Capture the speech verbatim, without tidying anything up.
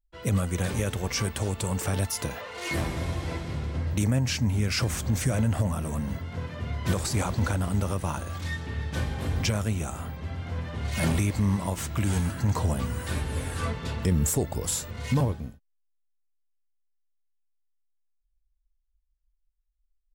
Immer wieder Erdrutsche, Tote und Verletzte. Die Menschen hier schuften für einen Hungerlohn. Doch sie haben keine andere Wahl. Dschariya. Ein Leben auf glühenden Kohlen. Im Fokus. Morgen.